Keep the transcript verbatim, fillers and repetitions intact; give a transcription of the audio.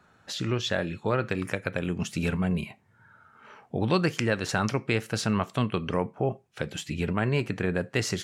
ασύλο σε άλλη χώρα, τελικά καταλήγουν στη Γερμανία. ογδόντα χιλιάδες άνθρωποι έφτασαν με αυτόν τον τρόπο φέτος στη Γερμανία και τριάντα τέσσερις